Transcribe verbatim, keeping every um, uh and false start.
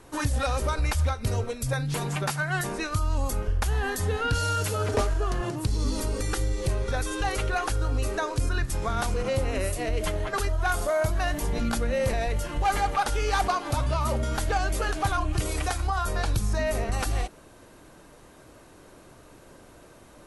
With love and it's got no intentions to hurt you, hurt you. Just stay close to me, don't slip away. And with the permits we pray. Wherever Kiabamba go, girls will follow to keep that moment safe.